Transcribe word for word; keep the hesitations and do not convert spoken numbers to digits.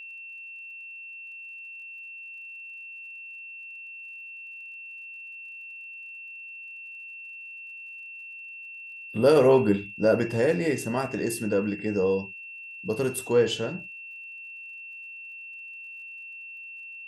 لا يا راجل، لا بيتهيألي سمعت الاسم ده قبل كده. اه، بطلة سكواش، ها؟